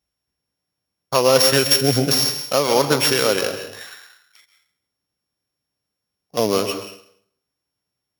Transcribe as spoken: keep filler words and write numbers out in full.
Halasiyet. Abi orada bir şey var ya. Olur.